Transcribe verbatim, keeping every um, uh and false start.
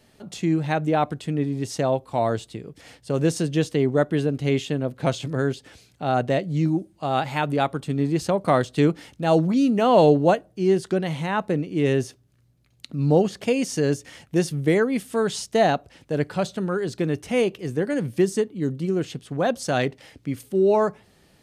to have the opportunity to sell cars to. So this is just a representation of customers uh, that you uh, have the opportunity to sell cars to. Now, we know what is going to happen is most cases, this very first step that a customer is going to take is they're going to visit your dealership's website before